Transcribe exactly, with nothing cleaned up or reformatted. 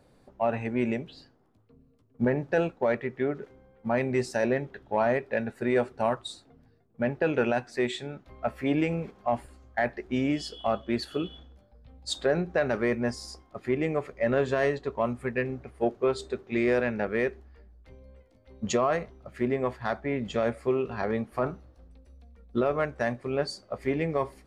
or heavy limbs. Mental quietude, mind is silent, quiet and free of thoughts. Mental relaxation, a feeling of at ease or peaceful. Strength and awareness, a feeling of energized, confident, focused, clear and aware. Joy, a feeling of happy, joyful, having fun. Love and thankfulness, a feeling of